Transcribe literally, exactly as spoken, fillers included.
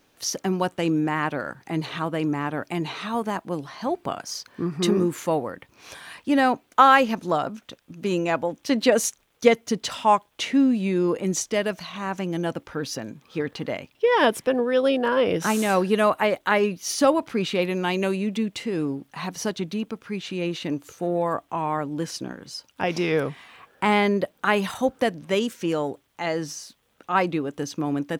and what they matter and how they matter and how that will help us mm-hmm. to move forward. You know, I have loved being able to just get to talk to you instead of having another person here today. Yeah, it's been really nice. I know. You know, I, I so appreciate it, and I know you do too, have such a deep appreciation for our listeners. I do. And I hope that they feel, as I do at this moment, that